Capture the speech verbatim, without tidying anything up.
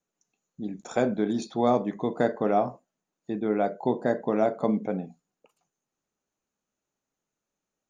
Il traite de l'histoire du Coca-Cola et de la Coca-Cola Company.